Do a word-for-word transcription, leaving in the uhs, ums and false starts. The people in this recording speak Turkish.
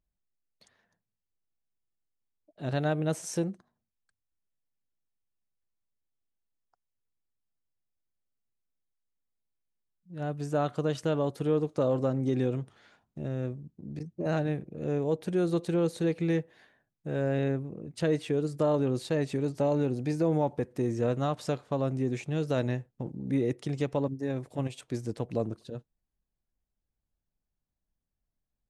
Erhan abi nasılsın? Ya biz de arkadaşlarla oturuyorduk da oradan geliyorum. Ee, biz de hani e, oturuyoruz oturuyoruz sürekli e, çay içiyoruz dağılıyoruz çay içiyoruz dağılıyoruz. Biz de o muhabbetteyiz ya ne yapsak falan diye düşünüyoruz da hani bir etkinlik yapalım diye konuştuk biz de toplandıkça.